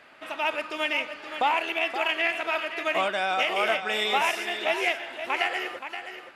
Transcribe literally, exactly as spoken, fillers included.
සභාපතිතුමනි පාර්ලිමේන්තුවට නේ සභාපතිතුමනි. Order order please. පාර්ලිමේන්තුව එළියේ කඩලා